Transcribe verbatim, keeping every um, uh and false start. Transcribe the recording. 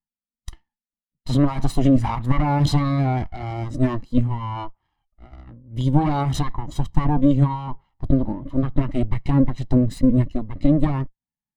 To znamená, je to složení z hardwaráře, z nějakého vývojáře, jako softwarového, potom to nějaký backend, takže to musí mít nějakého backendia,